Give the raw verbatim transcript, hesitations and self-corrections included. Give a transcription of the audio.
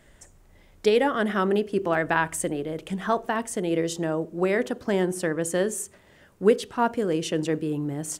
Data on how many people are vaccinated can help vaccinators know where to plan services, which populations are being missed,